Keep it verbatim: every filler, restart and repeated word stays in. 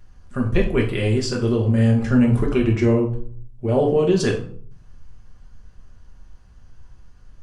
"From Pickwick, eh?" said the little man, turning quickly to Job. "Well, what is it?"